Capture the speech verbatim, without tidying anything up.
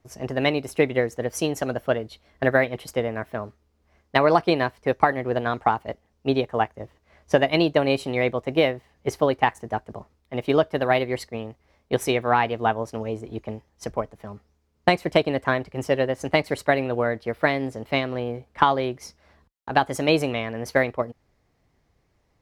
and to the many distributors that have seen some of the footage and are very interested in our film. Now, we're lucky enough to have partnered with a nonprofit, Media Collective, so that any donation you're able to give is fully tax deductible. And if you look to the right of your screen, you'll see a variety of levels and ways that you can support the film. Thanks for taking the time to consider this, and thanks for spreading the word to your friends and family, colleagues, about this amazing man and this very important